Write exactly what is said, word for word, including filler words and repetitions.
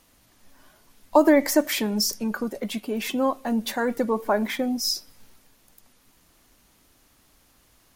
Other exceptions include educational and charitable functions.